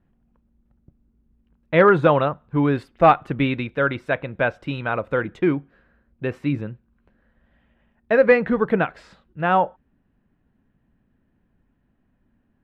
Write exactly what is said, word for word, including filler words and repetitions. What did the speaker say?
Arizona, who is thought to be the thirty-second best team out of thirty-two this season. And the Vancouver Canucks. Now,